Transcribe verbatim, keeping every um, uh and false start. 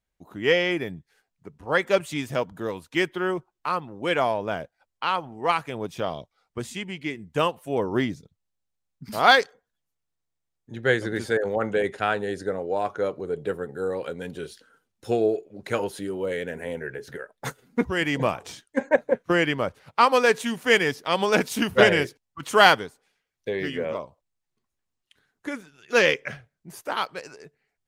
create and the breakup she's helped girls get through. I'm with all that. I'm rocking with y'all. But she be getting dumped for a reason. All right? You're basically just saying one day Kanye's going to walk up with a different girl and then just pull Kelsey away and then hand her this girl. Pretty much. Pretty much. I'm going to let you finish. I'm going to let you finish right. with Travis. There you, Here you go. Because, like, stop.